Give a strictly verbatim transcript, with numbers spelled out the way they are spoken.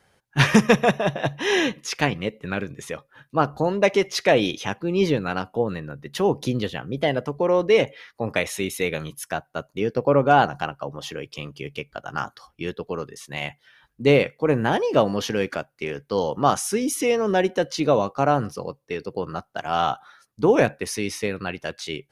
近いねってなるんですよ。まあ、こんだけ近いひゃくにじゅうななこうねんなんて超近所じゃんみたいなところで、今回彗星が見つかったっていうところが、なかなか面白い研究結果だなというところですね。で、これ何が面白いかっていうと、まあ、彗星の成り立ちがわからんぞっていうところになったら、どうやって彗星の成り立ち